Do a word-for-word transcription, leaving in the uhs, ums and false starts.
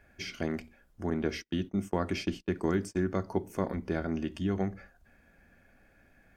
beschränkt, wo in der späten Vorgeschichte Gold, Silber, Kupfer und deren Legierung